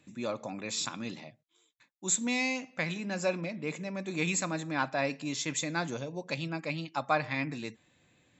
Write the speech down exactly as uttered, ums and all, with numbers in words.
پی اور کانگریس شامل ہے. اس میں پہلی نظر میں دیکھنے میں تو یہی سمجھ میں آتا ہے کہ شیو سینا جو ہے وہ کہیں نہ کہیں اپر ہینڈ لیتی